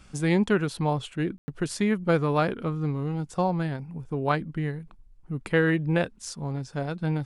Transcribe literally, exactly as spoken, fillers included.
As they entered a small street, they perceived by the light of the moon a tall man with a white beard, who carried nets on his head and a